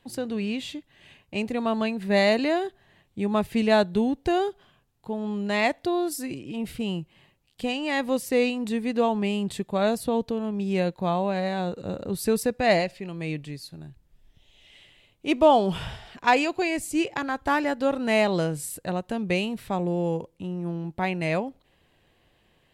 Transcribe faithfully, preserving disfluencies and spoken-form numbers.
um sanduíche entre uma mãe velha e uma filha adulta com netos, enfim, quem é você individualmente, qual é a sua autonomia, qual é a, a, o seu C P F no meio disso, né? E, bom, aí eu conheci a Natália Dornelas, ela também falou em um painel